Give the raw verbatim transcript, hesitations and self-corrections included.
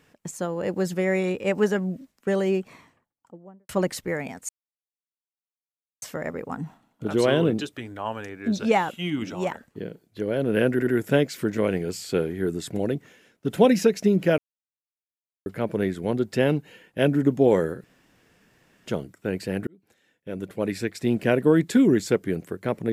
So it was very, it was a really a wonderful experience for everyone. Uh, Joanne, and just being nominated is a yeah, huge honor. Yeah. yeah, Joanne and Andrew, thanks for joining us uh, here this morning. The twenty sixteen category for companies one to ten, Andrew DeBoer. Junk. Thanks, Andrew. And the twenty sixteen category two recipient for companies